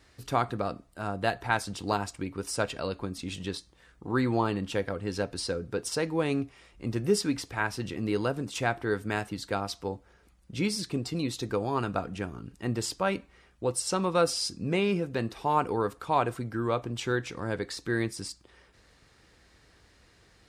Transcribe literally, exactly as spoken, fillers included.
We've talked about uh, that passage last week with such eloquence. You should just rewind and check out his episode. But segueing into this week's passage in the eleventh chapter of Matthew's Gospel, Jesus continues to go on about John. And despite what some of us may have been taught or have caught if we grew up in church or have experienced this